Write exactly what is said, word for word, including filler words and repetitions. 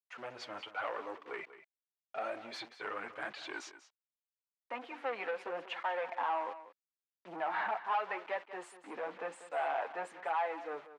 tremendous amount of power locally uh, and use it to their own advantages. Thank you for, you know, sort of charting out, you know, how, how they get this, you know, this uh, this guise of